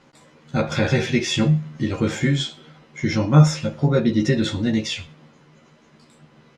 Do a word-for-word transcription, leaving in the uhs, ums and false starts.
Après réflexion, il refuse, jugeant mince la probabilité de son élection.